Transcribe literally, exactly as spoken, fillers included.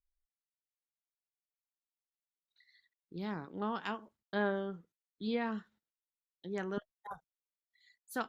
Yeah, well, out uh, yeah, yeah, little so